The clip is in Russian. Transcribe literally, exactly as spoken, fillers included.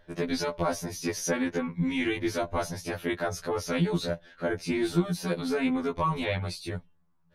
Совета Безопасности с Советом мира и безопасности Африканского Союза характеризуются взаимодополняемостью.